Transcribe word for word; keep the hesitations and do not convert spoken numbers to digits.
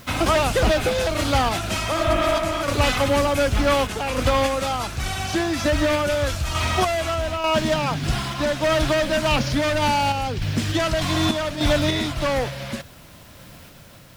¡Hay que meterla! ¡Arla como la metió Cardona! ¡Sí, señores! ¡Fuera del área! ¡Llegó el gol de Nacional! ¡Qué alegría, Miguelito!